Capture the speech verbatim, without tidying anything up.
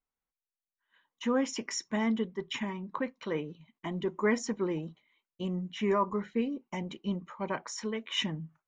Joyce expanded the chain quickly and aggressively in geography and in product selection.